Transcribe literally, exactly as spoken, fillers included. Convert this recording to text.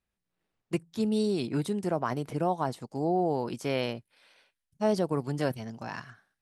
느낌이 요즘 들어 많이 들어가지고 이제 사회적으로 문제가 되는 거야.